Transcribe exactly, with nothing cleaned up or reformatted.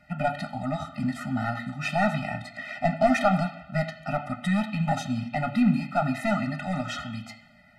Er brak de oorlog in het voormalig Joegoslavië uit en Oostander werd rapporteur in Bosnië en op die manier kwam hij veel in het oorlogsgebied.